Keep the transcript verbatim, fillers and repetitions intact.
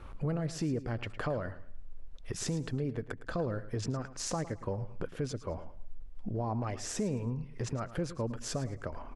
When I see a patch of color, it seemed to me that the color is not psychical but physical, while my seeing is not physical but psychical.